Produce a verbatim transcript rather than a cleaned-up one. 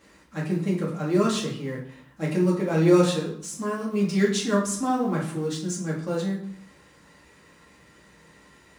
I can think of Alyosha here. I can look at Alyosha, smile at me, dear, cheer up, smile at my foolishness and my pleasure.